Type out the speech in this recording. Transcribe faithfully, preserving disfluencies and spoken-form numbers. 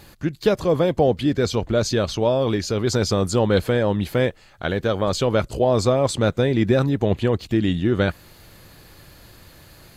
Plus de quatre-vingts pompiers étaient sur place hier soir. Les services incendies ont mis fin, ont mis fin à l'intervention vers trois heures ce matin. Les derniers pompiers ont quitté les lieux vers